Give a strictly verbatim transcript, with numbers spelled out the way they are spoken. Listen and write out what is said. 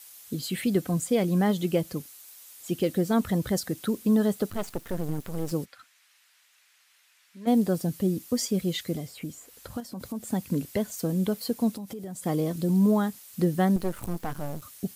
Il suffit de penser à l'image du gâteau. Si quelques-uns prennent presque tout, il ne reste presque plus rien pour les autres. Même dans un pays aussi riche que la Suisse, trois cent trente-cinq mille personnes doivent se contenter d'un salaire de moins de vingt-deux francs par heure, ou